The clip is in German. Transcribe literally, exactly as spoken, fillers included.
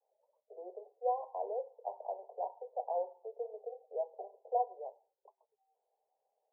Lebensjahr alles auf eine klassische Ausbildung mit dem Schwerpunkt Klavier.